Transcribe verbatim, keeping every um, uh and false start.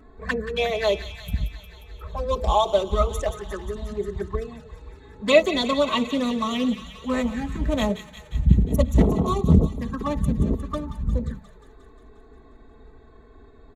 and they like hold all the gross stuff like the leaves and debris. There's another one I've seen online where it has some kind of centrifugal, centrifugal, centrifugal, centrifugal.